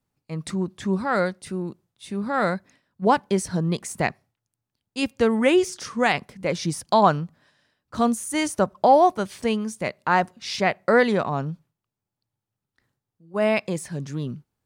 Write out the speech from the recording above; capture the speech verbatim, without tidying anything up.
And to, to her, to, to her, what is her next step? If the racetrack that she's on consists of all the things that I've shared earlier on, where is her dream?